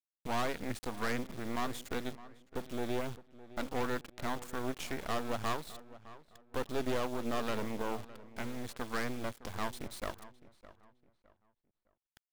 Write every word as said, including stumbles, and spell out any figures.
Why Mister Vrain remonstrated with Lydia and ordered Count Ferrucci out of the house, but Lydia would not let him go, and Mister Vrain left the house himself.